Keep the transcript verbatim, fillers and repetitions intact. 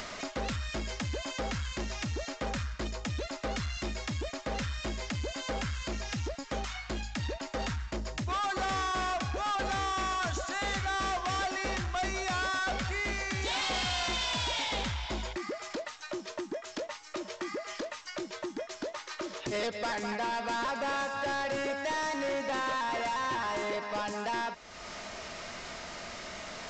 ए पंडा बाबा करी तन दाया ए पंडा